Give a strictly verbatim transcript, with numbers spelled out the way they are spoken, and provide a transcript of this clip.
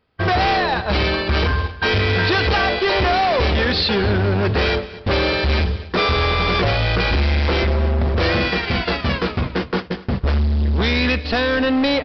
Just like you know you should. Really turning me